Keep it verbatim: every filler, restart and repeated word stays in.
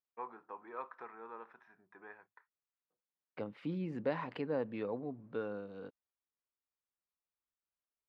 راجل، طب إيه أكتر رياضة لفتت انتباهك؟ كان في سباحة كده بيعوموا ب